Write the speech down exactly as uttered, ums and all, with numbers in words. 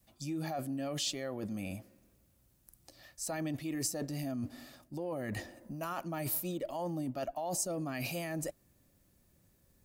You have no share with me." Simon Peter said to him, "Lord, not my feet only, but also my hands